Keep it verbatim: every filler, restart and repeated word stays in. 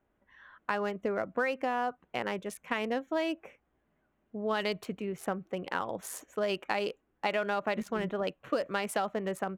I went through a breakup, and I just kind of, like, wanted to do something else. Like, I I don't know if I just wanted Mhm. to, like, put myself into something